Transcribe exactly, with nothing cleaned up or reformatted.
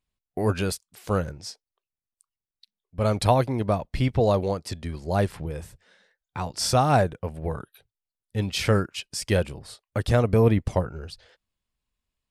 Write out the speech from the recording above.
or just friends. But I'm talking about people I want to do life with outside of work, in church schedules, accountability partners,